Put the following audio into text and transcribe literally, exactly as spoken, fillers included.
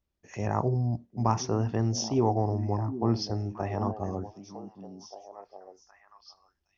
Era un base defensivo con un buen porcentaje anotador.